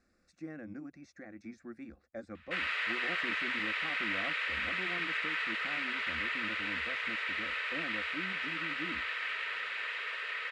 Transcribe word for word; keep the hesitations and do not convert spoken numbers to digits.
Gen Annuity Strategies revealed. As a bonus, we'll also send you a copy of The Number One Mistakes Retirees Are Making with Their Investments Today and a free D V D.